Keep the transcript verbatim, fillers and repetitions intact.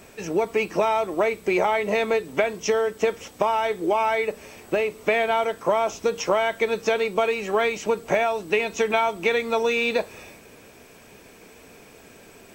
Whoopie Cloud right behind him. Adventure tips five wide. They fan out across the track, and it's anybody's race with Pals Dancer now getting the lead.